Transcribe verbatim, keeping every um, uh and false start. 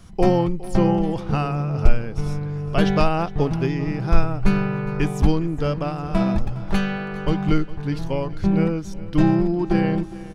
Und so heiß bei Spar und Reha ist wunderbar und glücklich trocknest du den